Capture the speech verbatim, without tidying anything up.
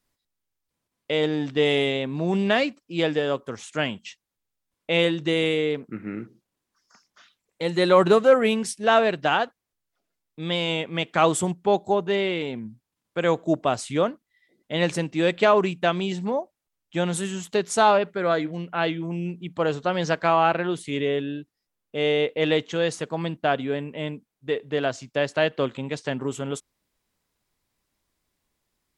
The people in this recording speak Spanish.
el de Moon Knight y el de Doctor Strange. El de, uh-huh. el de Lord of the Rings, la verdad, me, me causa un poco de preocupación en el sentido de que ahorita mismo, yo no sé si usted sabe, pero hay un, hay un y por eso también se acaba de relucir el, eh, el hecho de este comentario en, en, de, de la cita esta de Tolkien que está en ruso en los